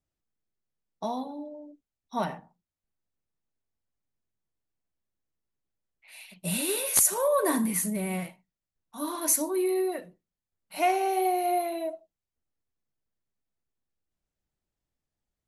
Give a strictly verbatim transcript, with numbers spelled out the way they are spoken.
ああ、はい。ええ、そうなんですね。ああ、そういう、へえ、